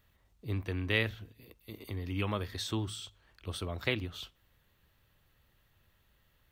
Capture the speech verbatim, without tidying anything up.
entender en el idioma de Jesús los evangelios.